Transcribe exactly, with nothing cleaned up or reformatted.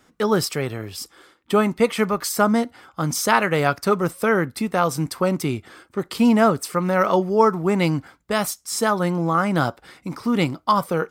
illustrators. Join Picture Book Summit on Saturday, October third, twenty twenty, for keynotes from their award-winning, best-selling lineup, including author